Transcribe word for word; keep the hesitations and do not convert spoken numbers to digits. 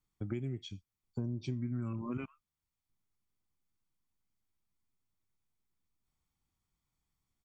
Benim için. Senin için bilmiyorum öyle mi?